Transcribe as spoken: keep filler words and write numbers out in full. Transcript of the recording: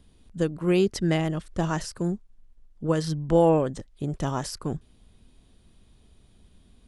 The great man of Tarascon was bored in Tarascon.